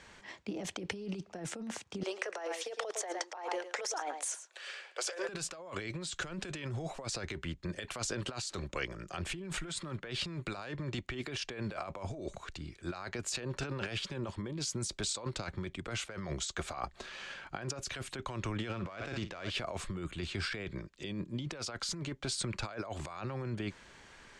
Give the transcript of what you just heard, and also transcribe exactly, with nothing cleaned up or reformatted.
Die F D P liegt bei fünf, die Linke bei vier Prozent, beide plus eins. Das Ende des Dauerregens könnte den Hochwassergebieten etwas Entlastung bringen. An vielen Flüssen und Bächen bleiben die Pegelstände aber hoch. Die Lagezentren rechnen noch mindestens bis Sonntag mit Überschwemmungsgefahr. Einsatzkräfte kontrollieren weiter die Deiche auf mögliche Schäden. In Niedersachsen gibt es zum Teil auch Warnungen wegen